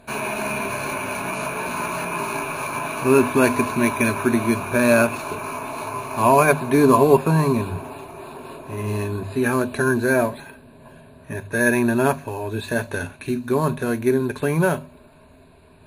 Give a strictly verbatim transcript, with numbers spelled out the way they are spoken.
Looks like it's making a pretty good pass. I'll have to do the whole thing and and see how it turns out. And if that ain't enough, I'll just have to keep going until I get him to clean up.